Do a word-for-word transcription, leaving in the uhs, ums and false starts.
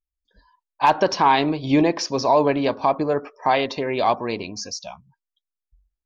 At the time, Unix was already a popular proprietary operating system.